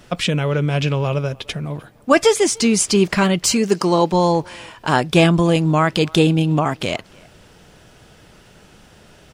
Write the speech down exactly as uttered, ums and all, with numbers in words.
option, I would imagine a lot of that to turn over. What does this do, Steve, kind of to the global uh, gambling market, gaming market?